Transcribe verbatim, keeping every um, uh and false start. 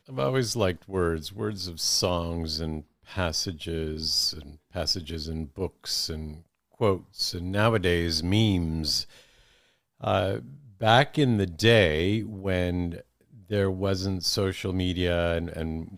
I've always liked words, words of songs and passages and passages in books and quotes and nowadays memes. Uh, back in the day when there wasn't social media and, and